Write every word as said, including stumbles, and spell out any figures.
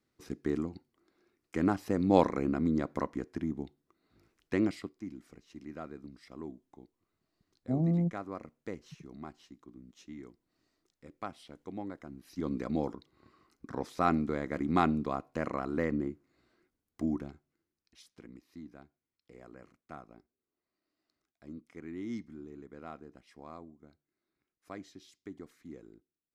cepelo, que nace e morre na miña propia tribo, ten a sotil fragilidade dun salouco, é o delicado arpexio máxico dun chío, e pasa como unha canción de amor, rozando e agarimando a terra lene, pura, estremecida e alertada. A increíble levedade da súa auga faise espello fiel